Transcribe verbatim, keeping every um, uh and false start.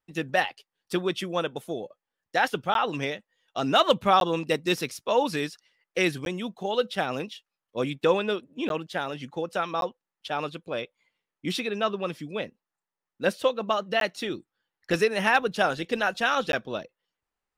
it back to what you wanted before. That's the problem here. Another problem that this exposes is when you call a challenge or you throw in the, you know, the challenge, you call timeout, challenge a play, you should get another one if you win. Let's talk about that too, because they didn't have a challenge. They could not challenge that play.